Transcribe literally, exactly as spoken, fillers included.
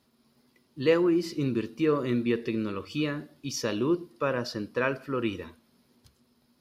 Lewis invirtió en biotecnología y salud para Central Florida.